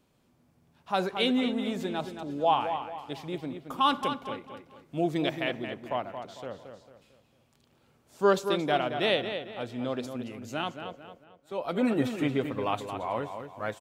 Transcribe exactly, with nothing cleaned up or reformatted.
has any reason as to why they should even contemplate moving ahead with a product or service. First thing that I did, as you noticed in the example, so I've been in the street here for the last two hours, right?